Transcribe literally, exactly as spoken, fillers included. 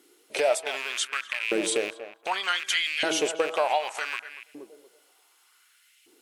Cast Anything Sprint Car Racing, twenty nineteen National Sprint Car Hall of Famer